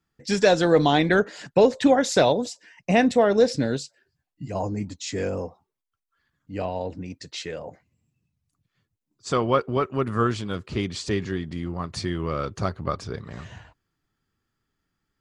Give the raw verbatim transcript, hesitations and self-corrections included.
Just as a reminder, both to ourselves and to our listeners, y'all need to chill. Y'all need to chill. So what what what version of Cage Stagery do you want to uh, talk about today, man?